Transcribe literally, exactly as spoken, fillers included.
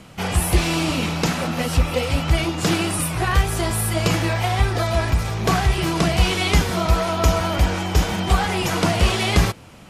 See, confess your faith in Jesus Christ as Savior and Lord. What are you waiting for? What are you waiting for?